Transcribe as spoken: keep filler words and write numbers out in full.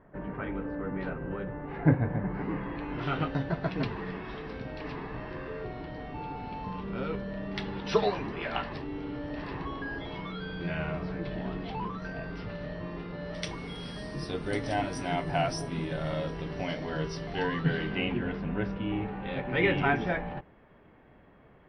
Are you fighting with a sword made out of wood? Oh. Trolling me, yeah. No, I want that. So Breakdown is now past the uh, the point where it's very, very dangerous and risky. Yeah, can I get a time check?